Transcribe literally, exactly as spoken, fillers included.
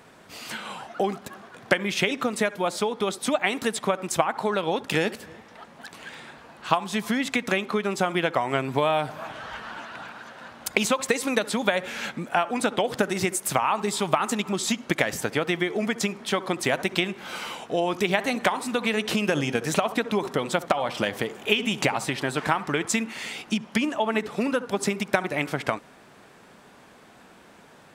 Und beim Michelle-Konzert war es so, du hast zur Eintrittskarten zwei Cola Rot gekriegt, haben sie viel Getränk geholt und sind wieder gegangen. War ich sage es deswegen dazu, weil äh, unsere Tochter, die ist jetzt zwei und ist so wahnsinnig musikbegeistert. Ja, die will unbedingt schon Konzerte gehen und die hört den ganzen Tag ihre Kinderlieder. Das läuft ja durch bei uns auf Dauerschleife. Eh die klassischen, also kein Blödsinn. Ich bin aber nicht hundertprozentig damit einverstanden.